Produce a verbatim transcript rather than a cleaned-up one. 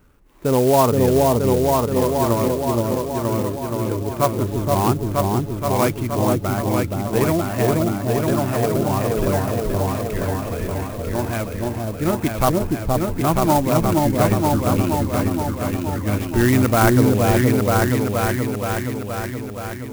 Then a lot of, then a lot of, then a lot of, you know, you know, you know, you know, the toughness is on, toughness is on. I keep going back, I keep. They don't have, they don't have a lot of players. They don't have, don't have. You know, it'd be tough. Nothing wrong, nothing wrong, nothing wrong, nothing wrong. You're gonna spear you in the back of the back, in the back, in the back, in the back, in the back, in the back.